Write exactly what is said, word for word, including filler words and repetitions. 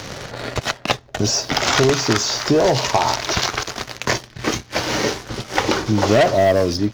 This horse is still hot. That auto is